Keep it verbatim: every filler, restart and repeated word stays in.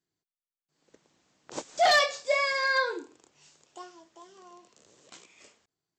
Touchdown!